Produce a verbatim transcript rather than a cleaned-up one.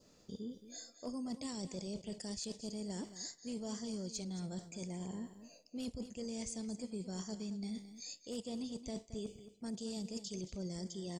ඔහු මට ආදරය ප්‍රකාශ කරලා විවාහ යෝජනාවක් කළා. මේ පුද්ගලයා සමග විවාහ වෙන්න ඒ ගැන හිතද්දී මගේ ඇඟ කිලිපොලා ගියා.